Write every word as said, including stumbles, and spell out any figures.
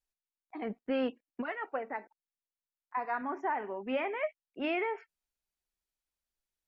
Sí, bueno, pues ha- hagamos algo. ¿Vienes? ¿Y des-